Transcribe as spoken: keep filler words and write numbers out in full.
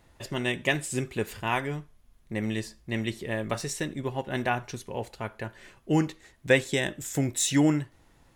Erstmal eine ganz simple Frage, nämlich, nämlich äh, was ist denn überhaupt ein Datenschutzbeauftragter und welche Funktion